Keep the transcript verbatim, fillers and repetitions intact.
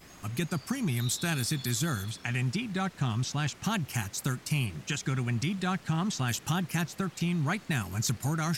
get the premium status it deserves at Indeed.com slash Podcats13. Just go to Indeed.com slash Podcats13 right now and support our